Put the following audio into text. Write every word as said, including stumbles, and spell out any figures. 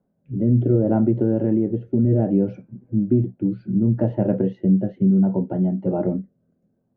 Dentro del ámbito de relieves funerarios, Virtus nunca se representa sin un acompañante varón.